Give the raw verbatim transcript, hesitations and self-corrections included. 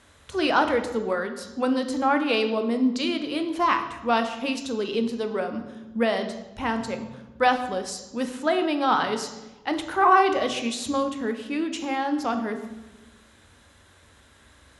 He uttered the words when the Thénardier woman did in fact rush hastily into the room, red, panting, breathless, with flaming eyes, and cried as she smote her huge hands on her